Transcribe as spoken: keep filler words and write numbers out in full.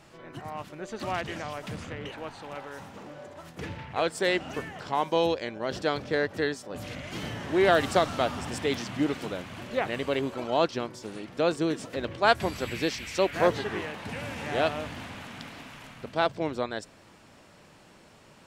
and off, and this is why I do not like this stage whatsoever. I would say for combo and rushdown characters, like we already talked about this, the stage is beautiful then. Yeah. And anybody who can wall jump, so it does do it, and the platforms are positioned so perfectly. That should be it. Yeah. Yep. The platforms on that